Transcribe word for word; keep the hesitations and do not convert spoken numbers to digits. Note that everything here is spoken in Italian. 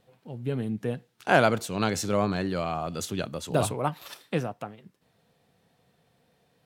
ovviamente è la persona che si trova meglio a, a studiare da sola. Da sola, esattamente.